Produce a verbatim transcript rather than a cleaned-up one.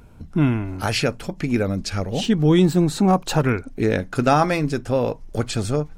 음. 아시아 토픽이라는 차로 십오 인승 승합차를 예, 그 다음에 이제 더 고쳐서